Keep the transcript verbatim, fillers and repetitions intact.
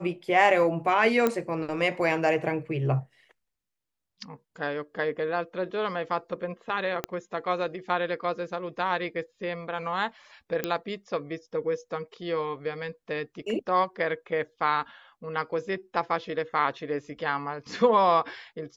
bicchiere o un paio, secondo me puoi andare tranquilla. Ok, ok, che l'altro giorno mi hai fatto pensare a questa cosa di fare le cose salutari che sembrano, eh? Per la pizza ho visto questo anch'io, ovviamente Sì. TikToker che fa una cosetta facile facile, si chiama il suo, il